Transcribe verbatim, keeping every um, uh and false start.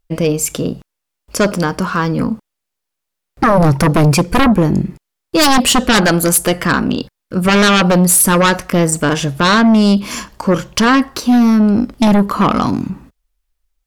Wentyńskiej. Co ty na to, Haniu? No to będzie problem. Ja nie przepadam za stekami. Wolałabym sałatkę z warzywami, kurczakiem i rukolą.